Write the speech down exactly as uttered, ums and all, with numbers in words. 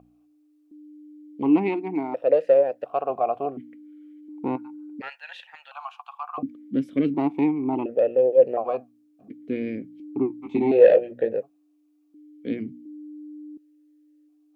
والله يا ابني احنا خلاص اهو على التخرج على طول. ف- ما عندناش الحمد لله مشروع تخرج، بس خلاص بقى فاهم ملل بقى اللي هو المواد بت- روتينية أوي وكده، فاهم.